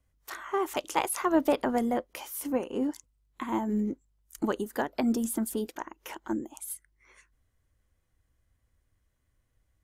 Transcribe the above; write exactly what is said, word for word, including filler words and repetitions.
Perfect. Let's have a bit of a look through um, what you've got and do some feedback on this.